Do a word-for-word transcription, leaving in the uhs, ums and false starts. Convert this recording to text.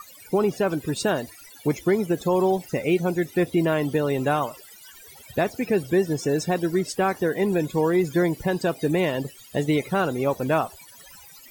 twenty-seven percent, which brings the total to eight hundred fifty-nine billion dollars. That's because businesses had to restock their inventories during pent-up demand as the economy opened up.